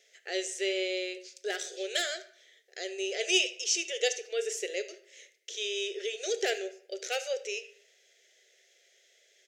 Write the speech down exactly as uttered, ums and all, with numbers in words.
אז uh, לאחרונה, אני, אני אישית הרגשתי כמו איזה סלב, כי ראיינו אותנו, אותך ואותי,